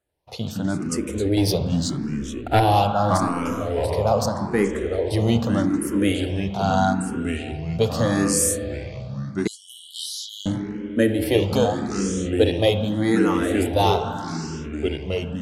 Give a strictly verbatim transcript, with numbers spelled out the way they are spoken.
For no particular reason. reason. Uh, and I was like, okay, that was like a big eureka moment for me. Um, because it made me feel good, but it made me realise that